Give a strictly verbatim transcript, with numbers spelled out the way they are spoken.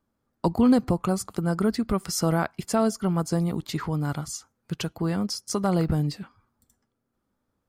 Ogólny poklask wynagrodził profesora i całe zgromadzenie ucichło naraz, wyczekując, co dalej będzie.